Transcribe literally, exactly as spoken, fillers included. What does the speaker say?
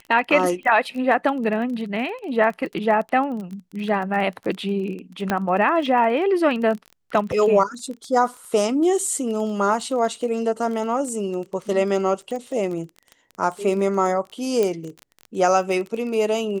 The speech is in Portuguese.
Aqueles Ai, filhotes que já estão grandes, né? Já que- já estão já na época de, de namorar, já eles ou ainda tão eu pequenos? acho que a fêmea, sim, o macho, eu acho que ele ainda tá menorzinho, porque ele é menor do que a fêmea. A fêmea é maior que ele. E ela veio primeiro ainda.